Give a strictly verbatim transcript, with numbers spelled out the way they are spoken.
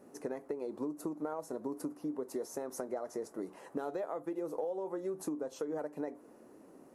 It's connecting a Bluetooth mouse and a Bluetooth keyboard to your Samsung Galaxy S three. Now there are videos all over YouTube that show you how to connect